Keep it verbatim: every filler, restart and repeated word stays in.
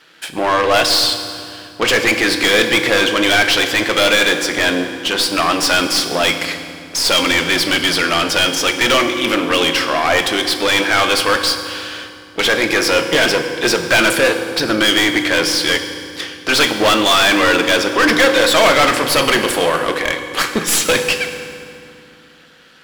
more or less, which I think is good because when you actually think about it, it's again just nonsense. Like so many of these movies are nonsense. Like they don't even really try to explain how this works, which I think is a yeah. is a is a benefit to the movie because like, there's like one line where the guy's like, "Where'd you get this?" "Oh, I got it from somebody before." Okay, it's like.